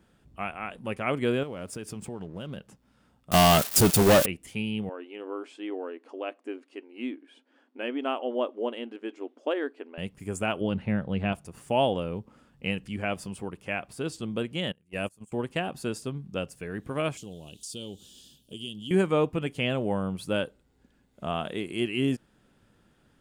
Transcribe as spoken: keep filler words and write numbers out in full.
I, I like I would go the other way. I'd say some sort of limit uh, to, to what a team or a university or a collective can use. Maybe not on what one individual player can make, because that will inherently have to follow. And if you have some sort of cap system, but again, if you have some sort of cap system, that's very professional-like. So, again, you have opened a can of worms that uh, it, it is